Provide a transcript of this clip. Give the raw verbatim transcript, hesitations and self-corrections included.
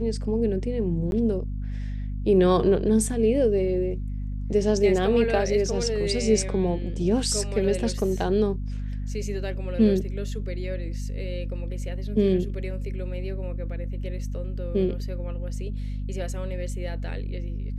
es como que no tiene mundo y no, no, no han salido de, de, de esas Ya, es como lo, dinámicas y de es como esas lo cosas y es de, como, mm, Dios, como ¿qué lo me de estás los, contando? sí, sí, total, como lo de los Mm, ciclos superiores, eh, como que si haces un ciclo mm, superior, un ciclo medio, como que parece que eres tonto, mm, no sé, como algo así, y si vas a la universidad tal, y es,